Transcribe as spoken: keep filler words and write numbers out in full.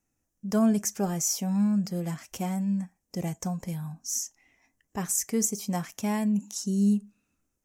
dans l'exploration de l'arcane de la tempérance, parce que c'est une arcane qui